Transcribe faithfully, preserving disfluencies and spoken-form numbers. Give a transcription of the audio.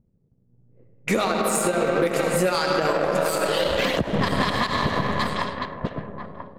God's McDonald's.